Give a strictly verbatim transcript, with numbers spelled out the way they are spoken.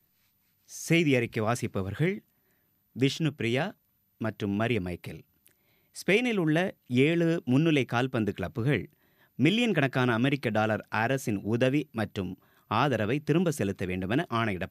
செய்தி அறிக்கை வாசிப்பவர்கள் விஷ்ணு பிரியா மற்றும் மரிய மைக்கேல். ஸ்பெயினில் உள்ள ஏழு முன்னிலை கால்பந்து கிளப்புகள் மில்லியன் கணக்கான அமெரிக்க டாலர் அரசின் உதவி மற்றும் ஆதரவை திரும்ப செலுத்த வேண்டுமென ஆணையிடப்பட்டது.